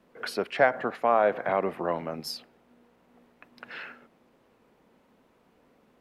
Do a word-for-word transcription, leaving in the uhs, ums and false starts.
of chapter five out of Romans.